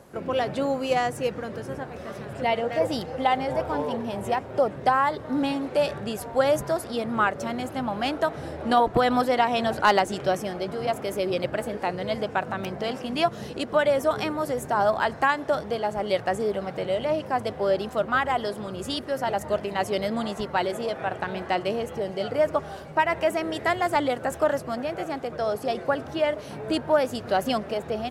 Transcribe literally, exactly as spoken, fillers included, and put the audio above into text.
Por las lluvias y de pronto esas afectaciones. Claro que sí, planes de contingencia totalmente dispuestos y en marcha en este momento. No podemos ser ajenos a la situación de lluvias que se viene presentando en el departamento del Quindío y por eso hemos estado al tanto de las alertas hidrometeorológicas, de poder informar a los municipios, a las coordinaciones municipales y departamental de gestión del riesgo para que se emitan las alertas correspondientes y ante todo si hay cualquier tipo de situación que esté